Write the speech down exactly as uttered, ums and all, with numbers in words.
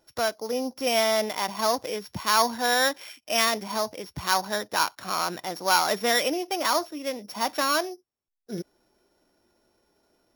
Facebook, LinkedIn at Health is Palher and health is palher dot com as well. Is there anything else we didn't touch on?